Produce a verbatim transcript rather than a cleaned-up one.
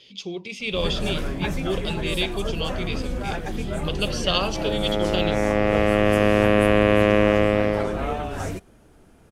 छोटी सी रोशनी भी घोर अंधेरे को चुनौती दे सकती है। मतलब साहस कभी भी छोटा नहीं।